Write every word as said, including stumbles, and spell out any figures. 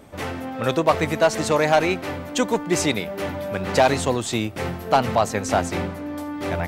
Menutup aktivitas di sore hari, cukup di sini mencari solusi tanpa sensasi. Karena